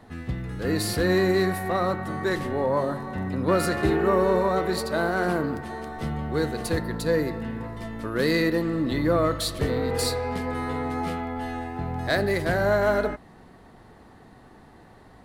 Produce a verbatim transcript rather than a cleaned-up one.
They say he fought the big war and was a hero of his time, with a ticker tape parade in New York streets. And he had a